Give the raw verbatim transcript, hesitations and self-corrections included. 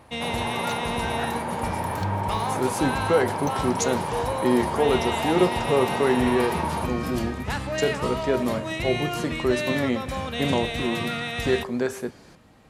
Projekt uključen i College of Europe koji je u četvorotjednoj obuci koju smo mi imali tijekom deset